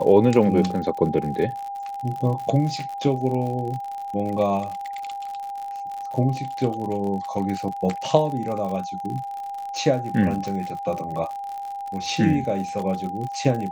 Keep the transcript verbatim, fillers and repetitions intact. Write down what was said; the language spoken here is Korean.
어느 정도의 음. 큰 사건들인데? 그러니까 공식적으로 뭔가 공식적으로 거기서 뭐 파업이 일어나가지고 치안이 음. 불안정해졌다던가 뭐 시위가 음. 있어가지고 치안이